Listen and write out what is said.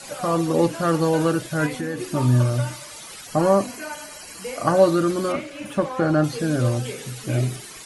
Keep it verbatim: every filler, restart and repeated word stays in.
Şu anda o tarz havaları tercih etmem ya. Ama hava durumunu çok da önemsemiyorum açıkçası yani.